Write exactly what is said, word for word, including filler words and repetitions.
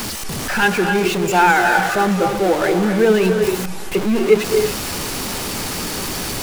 contributions are from before. And you really, if you, if